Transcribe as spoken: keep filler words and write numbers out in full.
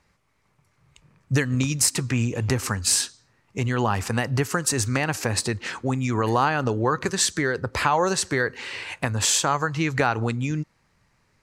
There needs to be a difference in your life, and that difference is manifested when you rely on the work of the Spirit, the power of the Spirit, and the sovereignty of God. When you